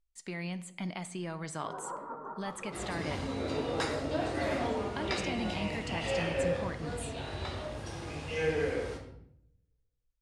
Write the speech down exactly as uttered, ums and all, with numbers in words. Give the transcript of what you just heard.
experience, and S E O results. Let's get started. Understanding anchor text and its importance.